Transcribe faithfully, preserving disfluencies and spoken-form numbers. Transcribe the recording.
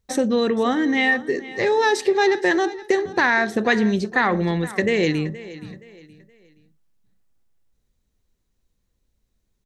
do Oruan, né? Eu acho que vale a pena tentar. Você pode me indicar alguma música dele?